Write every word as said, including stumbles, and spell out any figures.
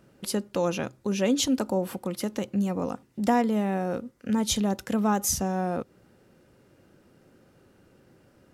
тоже. У женщин такого факультета не было. Далее начали открываться